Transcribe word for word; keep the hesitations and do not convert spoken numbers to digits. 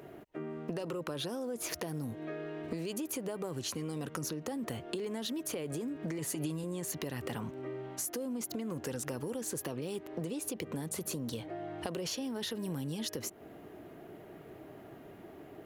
Добро пожаловать в Тану. Введите добавочный номер консультанта или нажмите один для соединения с оператором. Стоимость минуты разговора составляет двести пятнадцать тенге. Обращаем ваше внимание, что все...